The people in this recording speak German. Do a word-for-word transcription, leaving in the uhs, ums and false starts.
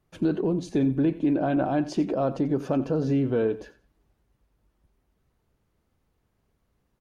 öffnet uns den Blick in eine einzigartige Fantasiewelt.